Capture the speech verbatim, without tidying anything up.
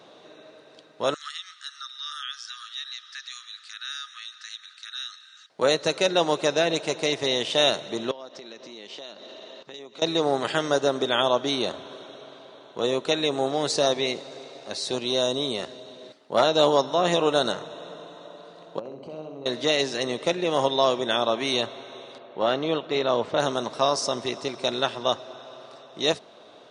والمهم أن الله عز وجل يبتدئ بالكلام وينتهي بالكلام، ويتكلم كذلك كيف يشاء باللغة التي يشاء، فيكلم محمدا بالعربية ويكلم موسى بالسريانية، وهذا هو الظاهر لنا. وإن كان من الجائز أن يكلمه الله بالعربية وأن يلقي له فهما خاصا في تلك اللحظة يفهم